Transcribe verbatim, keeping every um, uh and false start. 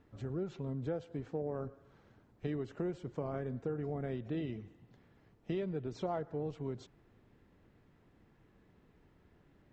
Jerusalem just before he was crucified in thirty-one A D. He and the disciples would